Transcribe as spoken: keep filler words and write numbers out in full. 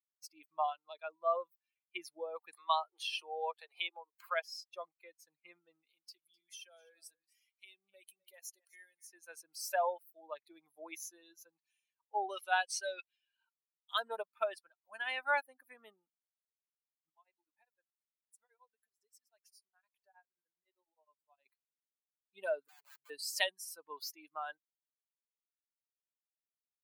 Steve Martin. Like, I love his work with Martin Short and him on press junkets and him in interview shows and him making guest appearances as himself or like doing voices and all of that. So I'm not opposed, but whenever I think of him in My Blue Heaven, it's very odd because this is like smack dab in the middle of like, you know, the, the sensible Steve Martin.